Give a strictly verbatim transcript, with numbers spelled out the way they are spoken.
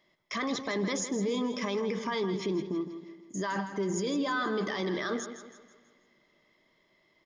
kann ich beim besten Willen keinen Gefallen finden, sagte Silja mit einem ernsten